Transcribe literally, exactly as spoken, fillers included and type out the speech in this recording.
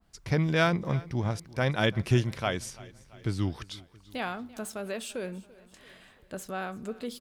kennenlernen und du hast deinen alten Kirchenkreis besucht. Ja, das war sehr schön. Das war wirklich